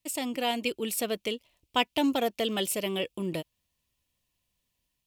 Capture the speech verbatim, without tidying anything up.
മകരസംക്രാന്തി ഉത്സവത്തിൽ പട്ടം പറത്തൽ മത്സരങ്ങൾ ഉണ്ട്.